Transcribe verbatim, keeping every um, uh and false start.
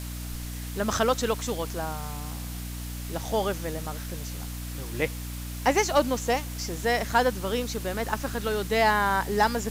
למחלות שלא קשורות לחורף ולמערכת הנשימה. מעולה. אז יש עוד נושא, שזה אחד הדברים שבאמת אף אחד לא יודע למה זה